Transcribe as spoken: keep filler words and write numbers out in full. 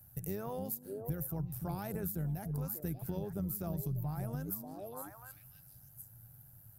ills, therefore pride is their necklace. They clothe themselves with violence.